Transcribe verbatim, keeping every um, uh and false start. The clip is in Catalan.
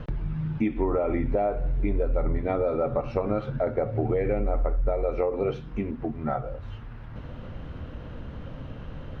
i pluralitat indeterminada de persones a què pogueren afectar les ordres impugnades.